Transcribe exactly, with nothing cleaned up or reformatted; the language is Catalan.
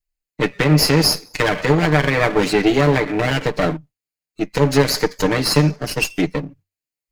Et penses que la teua darrera bogeria la ignora tothom i tots els que et coneixen ho sospiten.